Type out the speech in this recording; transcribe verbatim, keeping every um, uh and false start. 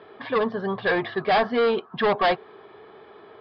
Influences include Fugazi, Jawbreaker,